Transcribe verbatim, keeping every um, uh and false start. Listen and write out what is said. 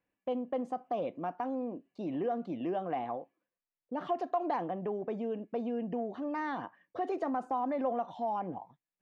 เป็นเป็นสเตจมาตั้งกี่เรื่องกี่เรื่องแล้วแล้วเขาจะต้องแบ่งกันดูไปยืนไปยืนดูข้างหน้าเพื่อที่จะมาซ้อมในโรงละครเหรอ